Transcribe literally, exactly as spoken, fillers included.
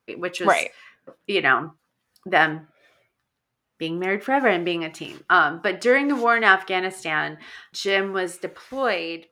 which is, right. you know, them being married forever and being a team. Um, but during the war in Afghanistan, Jim was deployed